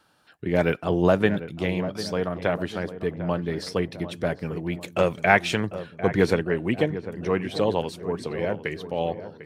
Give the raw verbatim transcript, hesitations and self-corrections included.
We got an eleven game slate on tap for tonight's Big Monday slate to get you back into the week of action. Hope you guys had a great weekend. Enjoyed yourselves, all the sports that we had, baseball,